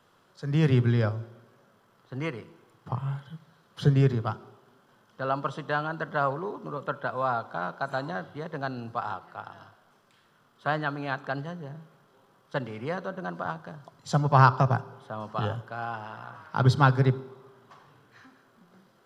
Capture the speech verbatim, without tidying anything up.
Sendiri beliau? Sendiri. Pak, sendiri Pak. Dalam persidangan terdahulu menurut terdakwa A K katanya dia dengan Pak A K. Saya hanya mengingatkan saja. Sendiri atau dengan Pak A K? Sama Pak A K Pak. Sama Pak ya. A K. Habis maghrib.